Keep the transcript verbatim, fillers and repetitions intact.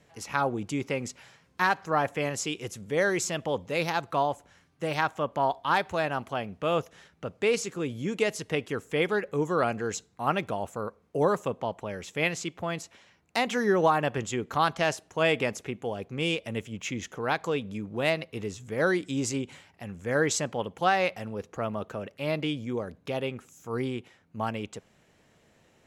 is how we do things at Thrive Fantasy. It's very simple. They have golf, they have football. I plan on playing both, but basically you get to pick your favorite over-unders on a golfer or a football player's fantasy points, enter your lineup into a contest, play against people like me, and if you choose correctly, you win. It is very easy and very simple to play, and with promo code Andy, you are getting free money to